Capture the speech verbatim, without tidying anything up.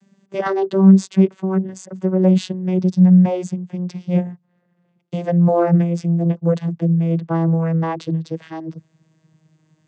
The unadorned straightforwardness of the relation made it an amazing thing to hear. Even more amazing than it would have been made by a more imaginative hand.